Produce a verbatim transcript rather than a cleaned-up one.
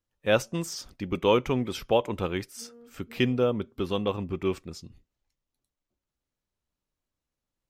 Erstens die Bedeutung des Sportunterrichts für Kinder mit besonderen Bedürfnissen.